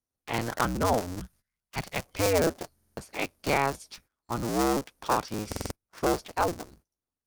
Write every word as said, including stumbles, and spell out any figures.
an unknown, had appeared as a guest on World Party's first album.